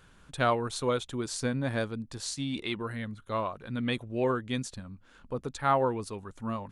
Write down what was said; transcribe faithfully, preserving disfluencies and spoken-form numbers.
tower so as to ascend to heaven to see Abraham's God and to make war against him, but the tower was overthrown.